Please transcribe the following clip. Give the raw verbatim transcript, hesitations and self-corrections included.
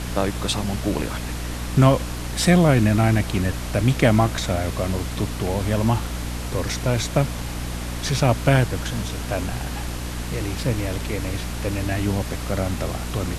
tai Ykkösaamun kuulijoille? No sellainen ainakin, että Mikä maksaa, joka on ollut tuttu ohjelma torstaista, se saa päätöksensä tänään. Eli sen jälkeen ei sitten enää Juho-Pekka Rantala toimi